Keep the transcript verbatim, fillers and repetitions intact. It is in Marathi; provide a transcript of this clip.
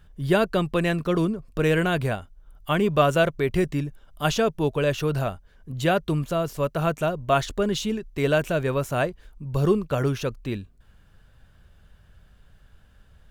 या कंपन्यांकडून प्रेरणा घ्या आणि बाजारपेठेतील अशा पोकळ्या शोधा ज्या तुमचा स्वतःचा बाष्पनशील तेलाचा व्यवसाय भरून काढू शकतील.